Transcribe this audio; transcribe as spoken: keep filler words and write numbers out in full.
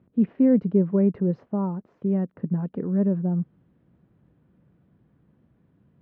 He feared to give way to his thoughts, yet could not get rid of them.